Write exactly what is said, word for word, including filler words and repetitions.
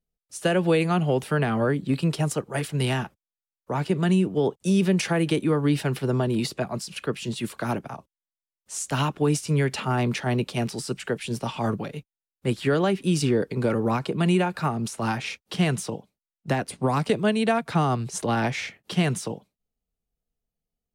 Instead of waiting on hold for an hour, you can cancel it right from the app. Rocket Money will even try to get you a refund for the money you spent on subscriptions you forgot about. Stop wasting your time trying to cancel subscriptions the hard way. Make your life easier and go to rocketmoney.com slash cancel. That's rocketmoney.com slash cancel.